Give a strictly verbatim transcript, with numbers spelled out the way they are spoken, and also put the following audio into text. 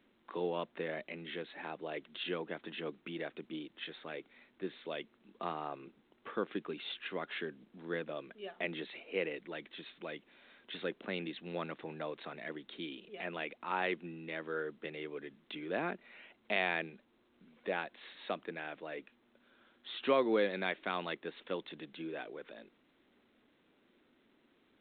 go up there and just have like joke after joke, beat after beat, just like this like um, perfectly structured rhythm, yeah. and just hit it like just like just like playing these wonderful notes on every key, yeah. and like I've never been able to do that, and that's something that I've like struggled with, and I found like this filter to do that with it.